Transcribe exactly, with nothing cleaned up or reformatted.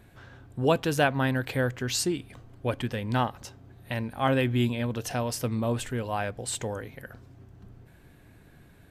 What does that minor character see? What do they not? And are they being able to tell us the most reliable story here?